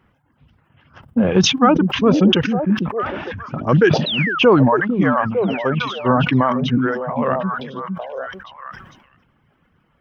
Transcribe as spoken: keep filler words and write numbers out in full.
It's a rather pleasant difference. A bit chilly morning here on the fringes of the Rocky Mountains in Great Colorado.